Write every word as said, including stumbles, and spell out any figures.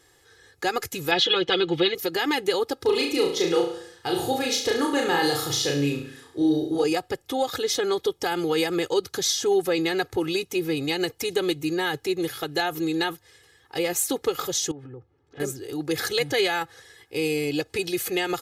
גם הכתיבה שלו הייתה מגוונת, וגם הדעות הפוליטיות שלו הלכו והשתנו במהלך השנים. הוא, הוא היה פתוח לשנות אותם, הוא היה מאוד קשוב, העניין הפוליטי ועניין עתיד המדינה, עתיד נכדיו, ניניו, היה סופר חשוב לו. אז הוא בהחלט היה אה, לפיד לפני המחנה.